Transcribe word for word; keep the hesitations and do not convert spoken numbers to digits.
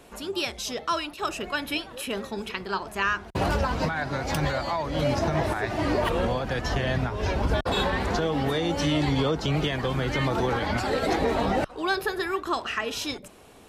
景点是奥运跳水冠军全红婵的老家。麦河村的奥运村牌，我的天哪！这五 A 级旅游景点都没这么多人了。无论村子入口还是